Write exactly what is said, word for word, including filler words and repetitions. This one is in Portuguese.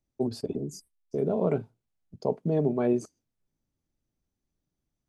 Pô, isso aí, isso aí é da hora. Top mesmo, mas